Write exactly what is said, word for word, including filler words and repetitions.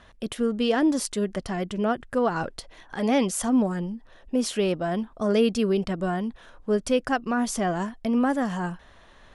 it will be understood that I do not go out, and then someone, Miss Raeburn or Lady Winterbourne, will take up Marcella and mother her.